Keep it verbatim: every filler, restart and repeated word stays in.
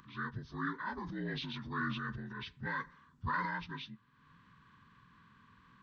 example for you. Albert Pujols is a great example of this, but Brad Ausmus